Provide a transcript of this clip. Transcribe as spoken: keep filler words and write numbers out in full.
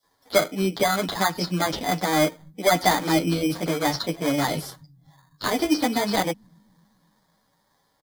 that you don't talk as much about what that might mean for the rest of your life. I think sometimes that